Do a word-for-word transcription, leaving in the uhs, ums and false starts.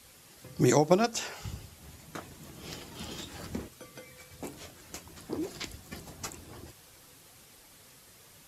me open it.